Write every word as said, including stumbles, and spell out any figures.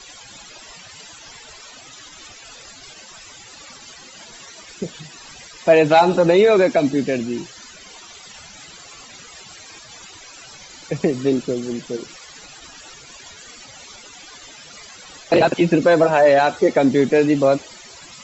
परेशान तो नहीं होगे कंप्यूटर जी? बिल्कुल बिल्कुल। अरे आप तीस रुपए बढ़ाए आपके कंप्यूटर जी बहुत